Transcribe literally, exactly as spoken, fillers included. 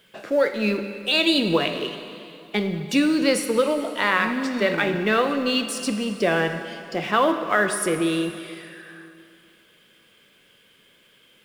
support you anyway and do this little act mm. that I know needs to be done to help our city